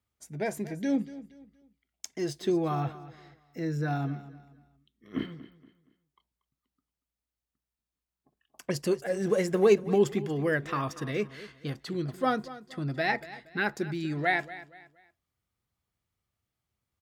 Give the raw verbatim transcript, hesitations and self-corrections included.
So the best thing to do is to uh, is um, is to is the way most people wear towels today. You have two in the front, two in the back, not to be wrapped